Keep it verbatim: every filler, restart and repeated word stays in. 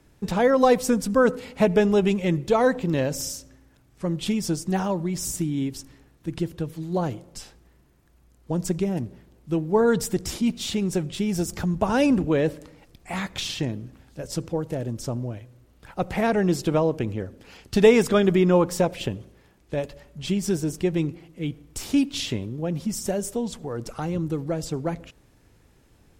entire life since birth had been living in darkness from Jesus now receives the gift of light. Once again, the words, the teachings of Jesus combined with action that support that in some way. A pattern is developing here. Today is going to be no exception, that Jesus is giving a teaching when he says those words, I am the resurrection.